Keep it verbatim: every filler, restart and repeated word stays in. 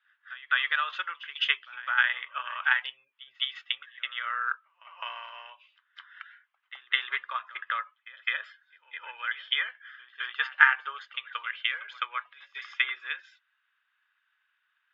Now you can also do tree shaking by uh, adding these things in your uh, tailwind config.ps over here. So we'll just add those things over here. So what this says is